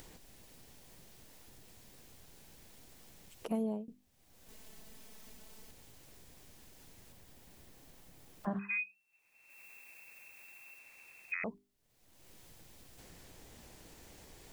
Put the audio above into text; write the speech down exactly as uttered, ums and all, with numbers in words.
¿Qué hay ahí? Ah,